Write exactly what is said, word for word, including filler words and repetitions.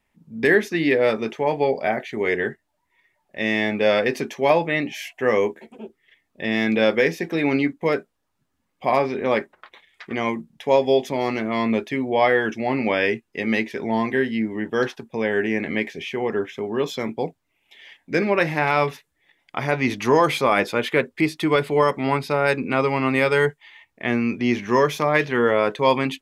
there's the uh, the twelve volt actuator, and uh, it's a twelve inch stroke. And uh, basically, when you put positive, like you know, twelve volts on on the two wires one way, it makes it longer. You reverse the polarity, and it makes it shorter. So real simple. Then what I have, I have these drawer sides. So I just got a piece of two by four up on one side, another one on the other, and these drawer sides are uh, twelve inch